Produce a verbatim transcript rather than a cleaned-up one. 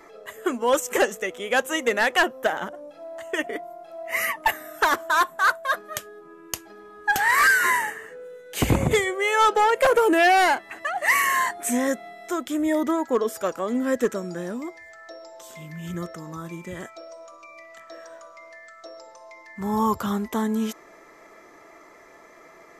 もしかして気がついてなかった君はバカだね。ずっと君をどう殺すか考えてたんだよ。君の隣で。もう簡単に